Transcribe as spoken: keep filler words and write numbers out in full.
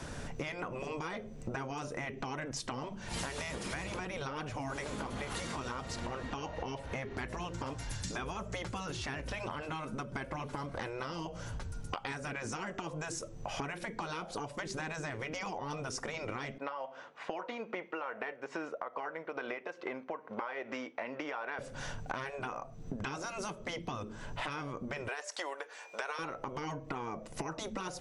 In Mumbai, there was a torrent storm and a very, very large hoarding completely collapsed on top of a petrol pump. There were people sheltering under the petrol pump, and now, as a result of this horrific collapse, of which there is a video on the screen right now, fourteen people are dead. This is according to the latest input by the N D R F, and uh, dozens of people have been rescued. There are about uh, forty plus